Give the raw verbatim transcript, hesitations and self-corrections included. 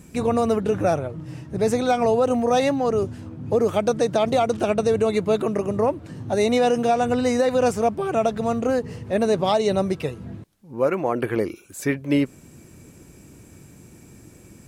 கொண்டு வந்து விட்டிருக்கிறார்கள். பேசிக்கலி நாங்கள் ஒவ்வொரு முறையும் ஒரு ஒரு கட்டத்தை தாண்டி அடுத்த கட்டத்தை விட்டு நோக்கி போய் கொண்டிருக்கின்றோம். அது இனி வருங்காலங்களில் இதை விட சிறப்பாக நடக்கும் என்று எனது பாரிய நம்பிக்கை. வரும் ஆண்டுகளில் சிட்னி